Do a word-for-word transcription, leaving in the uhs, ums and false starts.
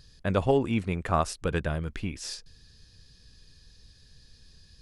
and the whole evening cost but a dime apiece.